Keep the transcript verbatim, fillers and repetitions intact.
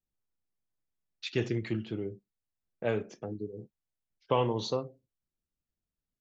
Tüketim kültürü. Evet, bence de. Şu an olsa